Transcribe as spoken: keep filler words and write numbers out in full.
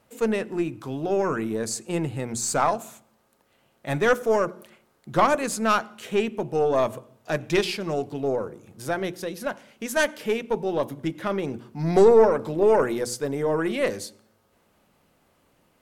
infinitely glorious in himself, and therefore God is not capable of additional glory. Does that make sense? He's not, he's not capable of becoming more glorious than he already is.